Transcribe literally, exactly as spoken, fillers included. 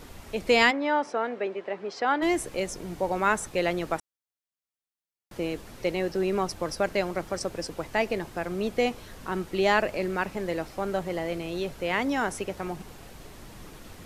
Este año son veintitrés millones, es un poco más que el año pasado. Tuvimos, por suerte, un refuerzo presupuestal que nos permite ampliar el margen de los fondos de la D N I este año, así que estamos